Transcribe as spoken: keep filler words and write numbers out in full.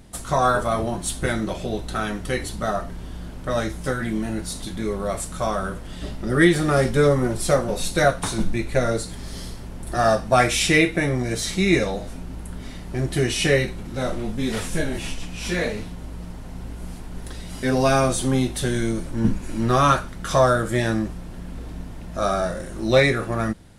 carve. I won't spend the whole time. It takes about probably thirty minutes to do a rough carve. And the reason I do them in several steps is because uh, by shaping this heel into a shape that will be the finished shape, it allows me to n not carve in uh, later when I'm